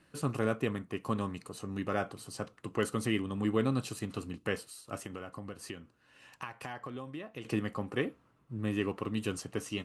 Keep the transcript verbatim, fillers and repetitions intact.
son relativamente económicos, son muy baratos. O sea, tú puedes conseguir uno muy bueno en ochocientos mil pesos haciendo la conversión. Acá a Colombia, el que me compré me llegó por un millón setecientos mil.